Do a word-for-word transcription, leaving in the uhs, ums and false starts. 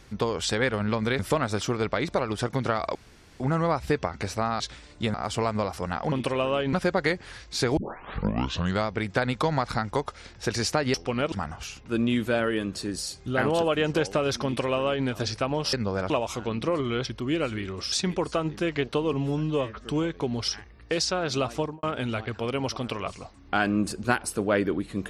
severo en Londres, en zonas del sur del país, para luchar contra una nueva cepa que está asolando la zona. Controlada y una cepa que, según el sanidad británico Matt Hancock, se les está llevando las manos. La nueva variante está descontrolada y necesitamos la bajo control. Si tuviera el virus, es importante que todo el mundo actúe como si esa es la forma en la que podremos controlarlo.